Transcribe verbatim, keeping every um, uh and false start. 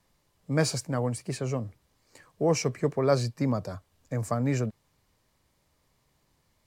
μέσα στην αγωνιστική σεζόν. Όσο πιο πολλά ζητήματα εμφανίζονται